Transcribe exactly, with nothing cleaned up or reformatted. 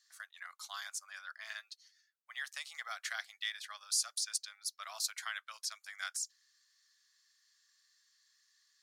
different, you know, clients on the other end. When you're thinking about tracking data through all those subsystems, but also trying to build something that's